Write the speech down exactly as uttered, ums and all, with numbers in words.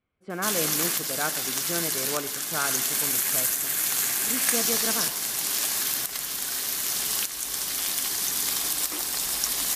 tradizionale e non superata divisione dei ruoli sociali secondo il sesso rischia di aggravarsi.